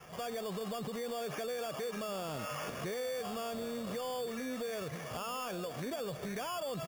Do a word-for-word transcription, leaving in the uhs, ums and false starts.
Los dos van subiendo a la escalera. Kesman, Kesman y Joe líder. Ah, lo, mira, los tiraron.